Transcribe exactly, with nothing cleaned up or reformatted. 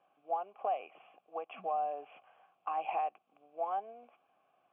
one place, which was I had one